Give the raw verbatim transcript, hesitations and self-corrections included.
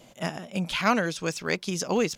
uh, encounters with Rick, he's always